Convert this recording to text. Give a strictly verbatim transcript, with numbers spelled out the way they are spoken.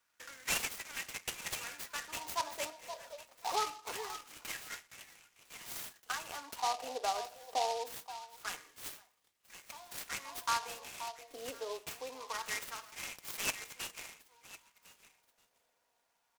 I am talking about false friends. Are the evil twin brothers of